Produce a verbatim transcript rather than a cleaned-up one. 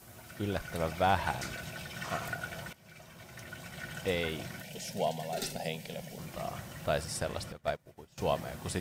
yllättävän vähän ei suomalaista henkilökuntaa, tai siis sellaista, joka ei puhu suomea, kun sit